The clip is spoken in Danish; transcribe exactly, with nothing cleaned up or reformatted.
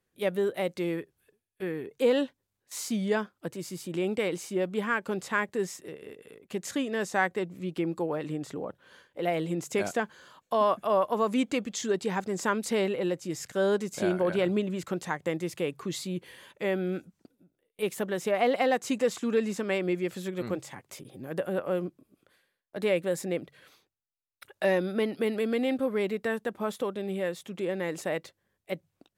jeg ved, at øh, øh, El siger, og det er Cecilie Engdahl siger, vi har kontaktet øh, Katrine og sagt, at vi gennemgår al hendes lort, eller alle hendes tekster, ja. og, og, og hvorvidt det betyder, at de har haft en samtale, eller de har skrevet det til ja, en, hvor ja. de almindeligvis kontakter en, det skal jeg ikke kunne sige. Øhm, Ekstrabladet siger, alle, alle artikler slutter ligesom af med, at vi har forsøgt at mm. kontakte hende, og, og, og, og det har ikke været så nemt. Øhm, men, men, men inde på Reddit, der, der påstår den her studerende altså, at, at